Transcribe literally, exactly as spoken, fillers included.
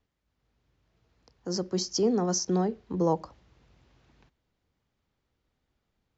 запусти новостной блок